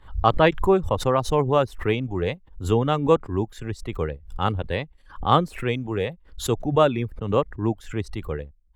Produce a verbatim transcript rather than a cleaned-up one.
আটাইতকৈ সচৰাচৰ হোৱা ষ্ট্ৰেইনবোৰে যৌনাংগত ৰোগ সৃষ্টি কৰে, আনহাতে আন ষ্ট্ৰেইনবোৰে চকু বা লিম্ফ নোডত ৰোগ সৃষ্টি কৰে।